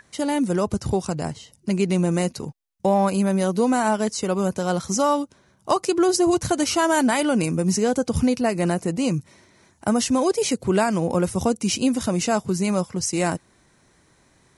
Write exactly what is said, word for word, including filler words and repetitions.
שלהם ולא פתחו חדש, נגיד אם הם מתו, או אם הם ירדו מהארץ שלא במטרה לחזור, או קיבלו זהות חדשה מהניילונים במסגרת התוכנית להגנת עדים. המשמעות היא שכולנו, או לפחות תשעים וחמישה אחוז מהאוכלוסייה,